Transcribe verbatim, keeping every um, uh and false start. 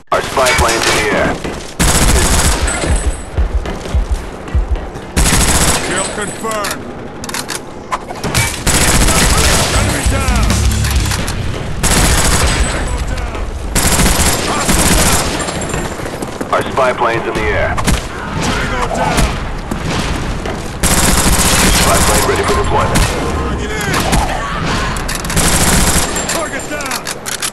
Our spy plane's in the air. Kill confirmed. Enemy down. down. down. Our spy plane's in the air. Tango down. Spy plane ready for deployment.